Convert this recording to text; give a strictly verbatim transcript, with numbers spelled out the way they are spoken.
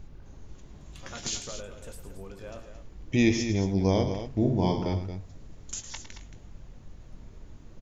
Песня Влад Бумага.